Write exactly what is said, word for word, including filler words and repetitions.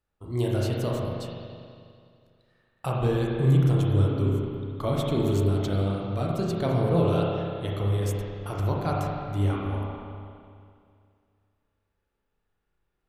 Nie da się cofnąć. Aby uniknąć błędów, Kościół wyznacza bardzo ciekawą rolę, jaką jest adwokat diabła.